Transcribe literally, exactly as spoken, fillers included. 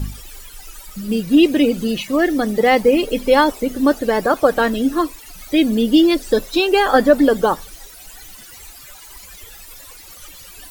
मिगी बृहदीश्वर मंदरै दे इतिहासिक म्हत्तवै दा पता नेईं हा ते मिगी एह् सच्चें गै अजब लग्गा।